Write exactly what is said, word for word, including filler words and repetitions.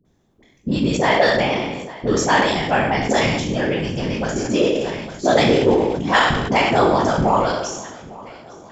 He decided then to study environmental engineering in university so that he would help tackle water problems.